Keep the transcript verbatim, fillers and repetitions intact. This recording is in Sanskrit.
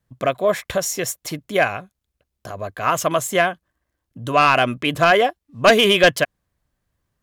प्रकोष्ठस्य स्थित्या तव का समस्या? द्वारं पिधाय बहिः गच्छ।